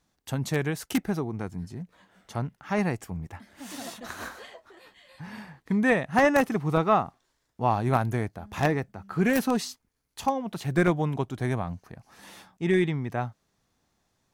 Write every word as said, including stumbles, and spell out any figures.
전체를 스킵해서 본다든지 전 하이라이트 봅니다. 근데 하이라이트를 보다가 와 이거 안 되겠다 봐야겠다 그래서 시, 처음부터 제대로 본 것도 되게 많고요. 일요일입니다.